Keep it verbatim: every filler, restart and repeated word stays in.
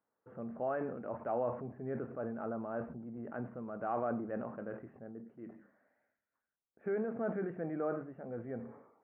von freuen und auf Dauer funktioniert das bei den allermeisten. Die, die ein, zwei Mal da waren, die werden auch relativ schnell Mitglied. Schön ist natürlich, wenn die Leute sich engagieren.